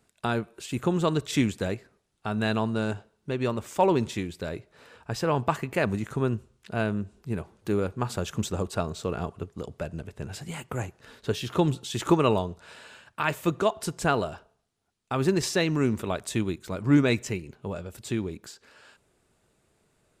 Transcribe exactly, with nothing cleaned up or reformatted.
I she comes on the Tuesday, and then on the maybe on the following Tuesday, I said, oh, I'm back again. Would you come and, um, you know, do a massage? Come to the hotel and sort it out with a little bed and everything. I said, yeah, great. So she's comes, she's coming along. I forgot to tell her, I was in the same room for like two weeks, like room eighteen or whatever, for two weeks.